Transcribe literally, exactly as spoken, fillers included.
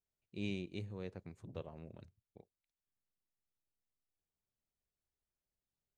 ايه ايه هواياتك المفضلة عموما؟